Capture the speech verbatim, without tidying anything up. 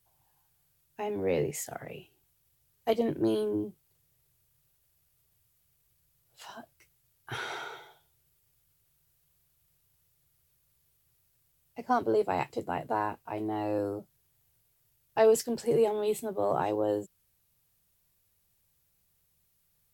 I'm really sorry. I didn't mean... Fuck. I can't believe I acted like that. I know I was completely unreasonable. I was